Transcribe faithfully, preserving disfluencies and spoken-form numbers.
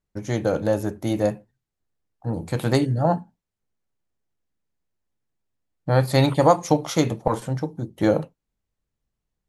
Ucuydu, lezzetliydi. Hani kötü değildi ama. Evet, senin kebap çok şeydi. Porsiyon çok büyük diyor.